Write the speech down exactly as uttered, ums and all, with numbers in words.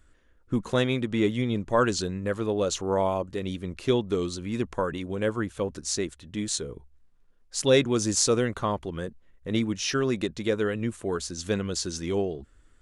who, claiming to be a Union partisan, nevertheless robbed and even killed those of either party whenever he felt it safe to do so. Slade was his Southern complement, and he would surely get together a new force as venomous as the old.